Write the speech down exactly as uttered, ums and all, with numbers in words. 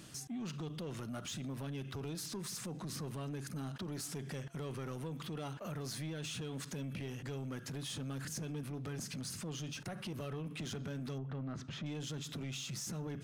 już gotowe na przyjmowanie turystów, sfokusowanych na turystykę rowerową, która rozwija się w tempie geometrycznym, a chcemy w Lubelskim stworzyć takie warunki, że będą do nas przyjeżdżać turyści z całej